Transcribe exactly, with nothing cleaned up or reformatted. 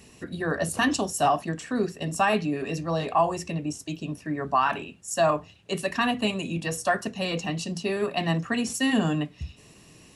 your essential self, your truth inside you is really always going to be speaking through your body. So it's the kind of thing that you just start to pay attention to, and then pretty soon